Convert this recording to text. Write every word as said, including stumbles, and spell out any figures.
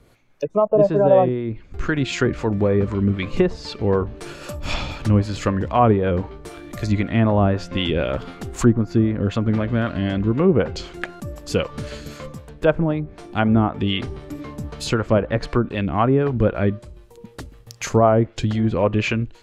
It's not that this I is a like... pretty straightforward way of removing hiss or noises from your audio, because you can analyze the uh, frequency or something like that and remove it. So definitely, I'm not the certified expert in audio, but I try to use Audition